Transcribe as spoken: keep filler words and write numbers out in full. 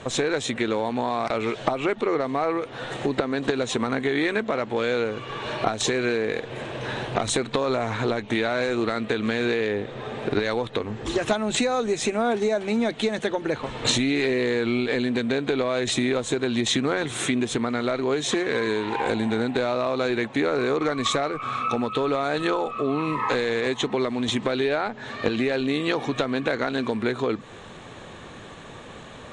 hacer, así que lo vamos a, a reprogramar justamente la semana que viene para poder hacer, eh, hacer todas las, las actividades durante el mes de, de agosto, ¿no? Ya está anunciado el diecinueve, el Día del Niño, aquí en este complejo. Sí, el, el intendente lo ha decidido hacer el diecinueve, el fin de semana largo ese. El, el intendente ha dado la directiva de organizar, como todos los años, un eh, hecho por la municipalidad, el Día del Niño, justamente acá en el complejo del